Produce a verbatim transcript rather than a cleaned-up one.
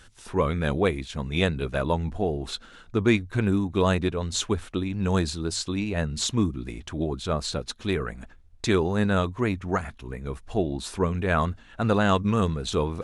Throwing their weight on the end of their long poles, the big canoe glided on swiftly, noiselessly, and smoothly towards Arsat's clearing, till in a great rattling of poles thrown down, and the loud murmurs of